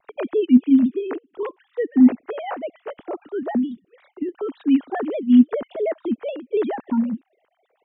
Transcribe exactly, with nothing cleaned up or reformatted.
est-il utilisé pour se connecter avec ses propres amis. Le poursuivre très vite car la sécurité déjà attendue.